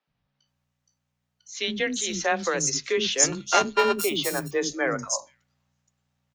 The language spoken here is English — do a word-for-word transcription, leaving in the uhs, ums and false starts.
See Urquiza for a discussion of the location of this miracle.